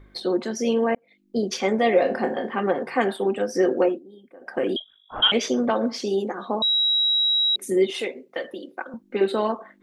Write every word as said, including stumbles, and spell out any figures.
书，就是因为以前的人可能他们看书就是唯一一个可以学新东西然后资讯的地方，比如说